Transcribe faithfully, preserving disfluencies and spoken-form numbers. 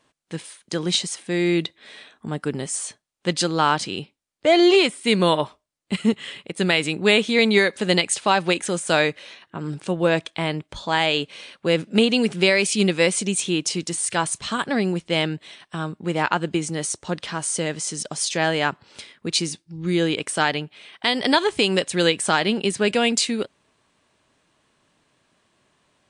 the f- delicious food. Oh my goodness. The gelati. Bellissimo. It's amazing. We're here in Europe for the next five weeks or so um, for work and play. We're meeting with various universities here to discuss partnering with them um, with our other business, Podcast Services Australia, which is really exciting. And another thing that's really exciting is we're going to